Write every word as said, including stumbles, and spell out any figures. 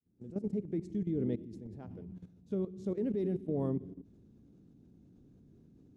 It doesn't take a big studio to make these things happen. So, so Innovate Inform